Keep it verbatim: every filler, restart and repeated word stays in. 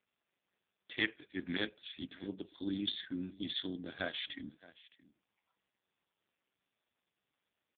Tip admits he told the police whom he sold the hash to.